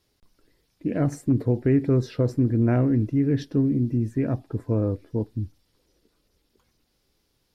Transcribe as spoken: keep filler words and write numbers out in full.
Die ersten Torpedos schossen genau in die Richtung, in die sie abgefeuert wurden.